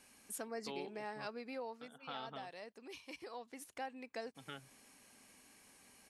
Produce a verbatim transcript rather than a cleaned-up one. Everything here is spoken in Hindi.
समझ गई मैं, तो अभी भी ऑफिस से हाँ याद आ हाँ रहा है तुम्हें ऑफिस का निकल।